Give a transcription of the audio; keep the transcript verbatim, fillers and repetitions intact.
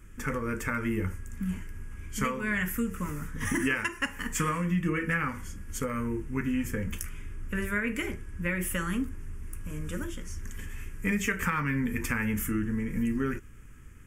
Talia. Yeah. So, I think we're in a food coma. Yeah. So how would you do it now? So what do you think? It was very good. Very filling and delicious. And it's your common Italian food. I mean, and you really